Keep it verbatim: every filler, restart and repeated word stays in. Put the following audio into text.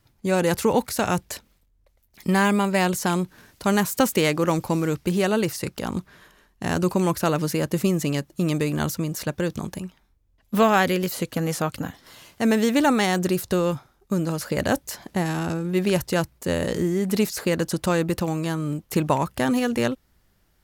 gör det. Jag tror också att när man väl sen tar nästa steg och de kommer upp i hela livscykeln, då kommer också alla få se att det finns inget, ingen byggnad som inte släpper ut någonting. Vad är det i livscykeln ni saknar? Ja, men vi vill ha med drift- och underhållsskedet. Eh, vi vet ju att eh, i driftsskedet så tar ju betongen tillbaka en hel del.